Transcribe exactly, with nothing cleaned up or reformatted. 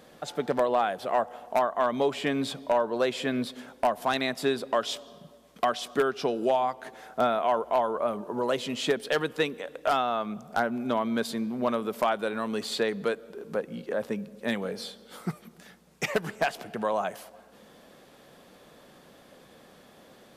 aspect of our lives, our, our, our emotions, our relations, our finances, our our spiritual walk, uh, our, our uh, relationships, everything. Um, I know I'm missing one of the five that I normally say, but, but I think, anyways, every aspect of our life.